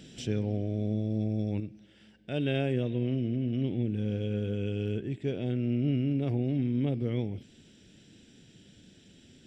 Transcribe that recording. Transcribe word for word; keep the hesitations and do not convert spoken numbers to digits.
يبصرون ألا يظن أولئك أنهم مبعوثون